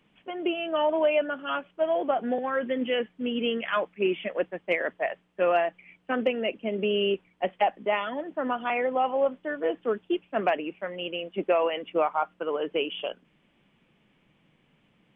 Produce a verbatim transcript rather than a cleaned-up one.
than being all the way in the hospital, but more than just meeting outpatient with a therapist. So uh, something that can be a step down from a higher level of service or keep somebody from needing to go into a hospitalization.